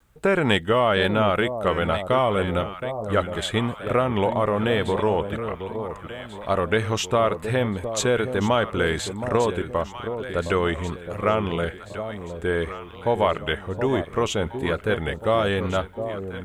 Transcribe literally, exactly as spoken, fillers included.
Tärne gaena rikkavena kaalenna, jakkeshin ranlo aro nevo rootipa. Aro deho start hem certe my place rootipa, ta doihin ranle te hovardeho dui prosenttia terne gaena,